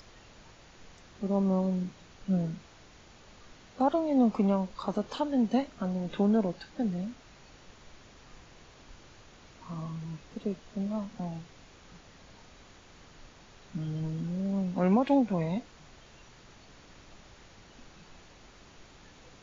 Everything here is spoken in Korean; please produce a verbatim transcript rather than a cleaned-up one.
그러면 응. 따릉이는 그냥 가서 타면 돼? 아니면 돈을 어떻게 내? 아, 그래 있구나. 어. 음, 얼마 정도 해?